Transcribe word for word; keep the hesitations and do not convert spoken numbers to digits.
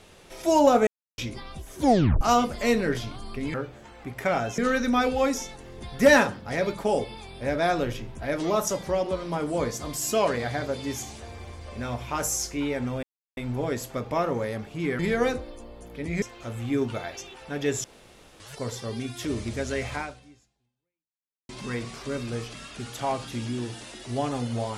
full of energy, full of energy. Can you hear? Because you heard in my voice? Damn, I have a cold. I have allergy. I have lots of problem in my voice. I'm sorry. I have a, this, you know, husky, annoying voice. But by the way, I'm here. You hear it? Can you hear it? Of you guys, not just, of course, for me too, because I have this great privilege to talk to you one-on-one.